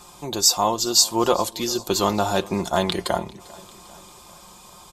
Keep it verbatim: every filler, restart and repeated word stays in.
des Hauses wurde auf diese Besonderheiten eingegangen.